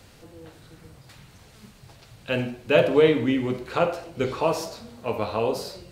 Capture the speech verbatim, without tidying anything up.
And that way we would cut the cost of a house